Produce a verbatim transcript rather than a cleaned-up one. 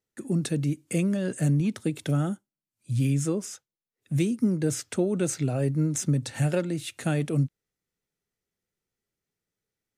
unter die Engel erniedrigt war, Jesus, wegen des Todesleidens mit Herrlichkeit und